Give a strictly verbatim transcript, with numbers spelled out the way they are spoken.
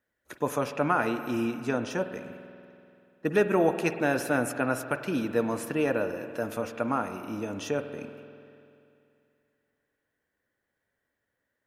på första maj i Jönköping. Det blev bråkigt när Svenskarnas parti demonstrerade den första maj i Jönköping.